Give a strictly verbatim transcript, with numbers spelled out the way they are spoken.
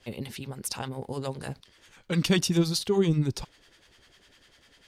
in a few months' time or, or longer. And Katie, there was a story in the